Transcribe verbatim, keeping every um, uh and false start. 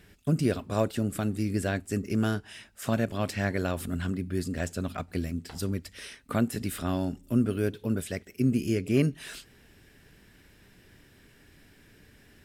Und die Brautjungfern, wie gesagt, sind immer vor der Braut hergelaufen und haben die bösen Geister noch abgelenkt. Somit konnte die Frau unberührt, unbefleckt in die Ehe gehen.